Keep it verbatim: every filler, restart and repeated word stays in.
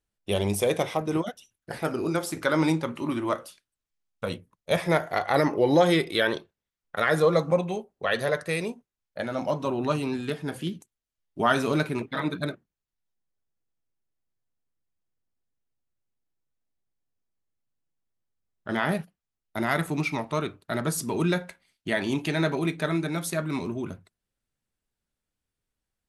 يعني من ساعتها لحد دلوقتي احنا بنقول نفس الكلام اللي انت بتقوله دلوقتي. طيب احنا انا والله يعني انا عايز اقول لك برضو واعيدها لك تاني، ان انا مقدر والله ان اللي احنا فيه، وعايز اقول لك ان الكلام ده انا. انا عارف، انا عارف ومش معترض، انا بس بقول لك يعني يمكن انا بقول الكلام ده لنفسي قبل ما اقوله لك.